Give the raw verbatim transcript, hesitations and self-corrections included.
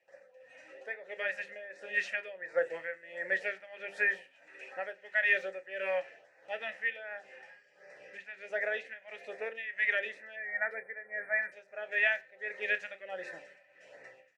Tego chyba jesteśmy sobie nieświadomi, że tak powiem, i myślę, że to może przyjść nawet po karierze dopiero. Na tę chwilę myślę, że zagraliśmy po prostu turniej, wygraliśmy i na tę chwilę nie zdajemy sobie sprawy, jak wielkie rzeczy dokonaliśmy.